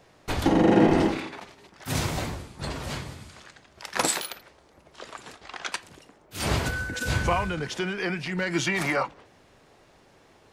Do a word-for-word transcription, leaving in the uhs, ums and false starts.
Found an extended energy magazine here.